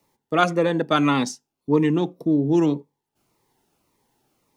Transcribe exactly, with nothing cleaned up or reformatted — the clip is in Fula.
Place de l'Indépendance woni nokku wuro